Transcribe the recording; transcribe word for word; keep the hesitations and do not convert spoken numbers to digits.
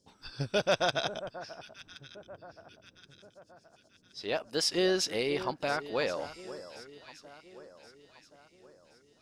So yeah, this is a humpback whale.